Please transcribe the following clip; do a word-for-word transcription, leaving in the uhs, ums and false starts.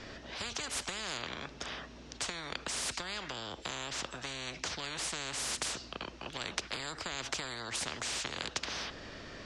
he gets in to scramble off the closest, like, aircraft carrier or some shit.